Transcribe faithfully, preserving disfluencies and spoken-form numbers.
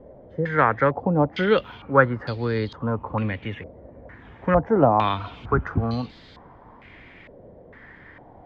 其实啊，只要空调制热，外机才会从那个孔里面滴水。空调制冷啊，会从